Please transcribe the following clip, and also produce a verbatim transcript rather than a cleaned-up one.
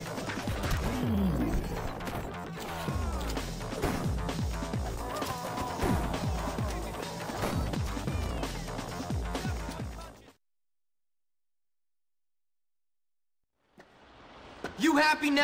You happy now?